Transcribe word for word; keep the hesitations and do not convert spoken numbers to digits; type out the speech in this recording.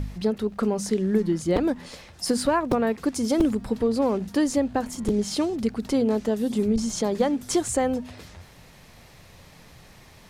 bientôt commencer le deuxième. Ce soir, dans la quotidienne, nous vous proposons en deuxième partie d'émission d'écouter une interview du musicien Yann Tiersen.